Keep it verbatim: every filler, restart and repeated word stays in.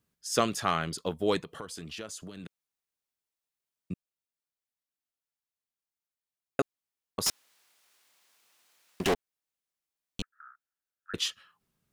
sometimes avoid the person just when which